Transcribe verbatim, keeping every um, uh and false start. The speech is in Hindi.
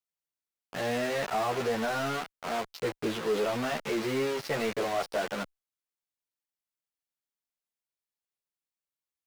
आप देना आपसे कुछ पूछ रहा हूँ मैं, इजी से नहीं करूँगा स्टार्ट में।